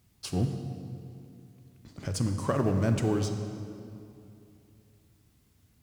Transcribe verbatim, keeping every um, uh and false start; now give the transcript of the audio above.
I've had some incredible mentors